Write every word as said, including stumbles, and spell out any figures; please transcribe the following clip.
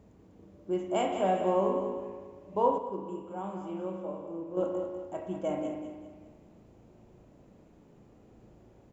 With air travel, both could be ground zero for a global epidemic.